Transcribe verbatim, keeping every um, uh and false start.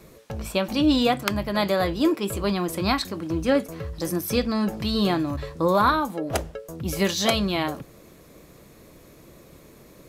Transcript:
Всем привет! Вы на канале Лавинка, и сегодня мы с Аняшкой будем делать разноцветную пену. Лаву, извержение